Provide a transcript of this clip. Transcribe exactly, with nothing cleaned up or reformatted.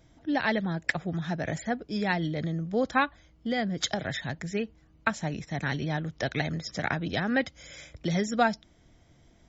ለዓለም አቀፉ ማህበረሰብ ያለንን ቦታ ለመጨረሻ ጊዜ አሳይተናል ያሉት ጠቅላይ ሚኒስትር አብይ አህመድ ለህዝባቸው